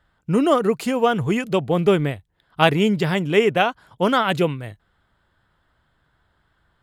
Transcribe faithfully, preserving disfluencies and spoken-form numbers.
ᱱᱩᱱᱟᱹᱜ ᱨᱩᱠᱷᱤᱭᱟᱹᱣᱟᱱ ᱦᱩᱭᱩᱜ ᱫᱚ ᱵᱚᱱᱫᱚᱭ ᱢᱮ ᱟᱨ ᱤᱧ ᱡᱟᱦᱟᱸᱧ ᱞᱟᱹᱭ ᱮᱫᱟ ᱚᱱᱟ ᱟᱸᱧᱡᱚᱢ ᱢᱮ ᱾